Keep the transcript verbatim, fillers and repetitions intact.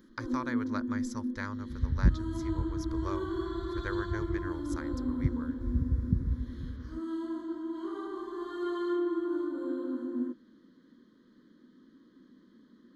I thought I would let myself down over the ledge and see what was below, for there were no mineral signs where we were.